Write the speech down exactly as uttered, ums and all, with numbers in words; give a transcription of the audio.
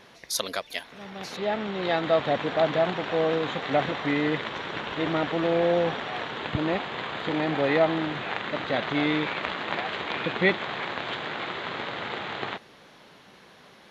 selengkapnya. Selamat siang, Yanto Gadu Pandang, pukul sebelas lebih lima puluh menit. Sungai Mboyong terjadi debit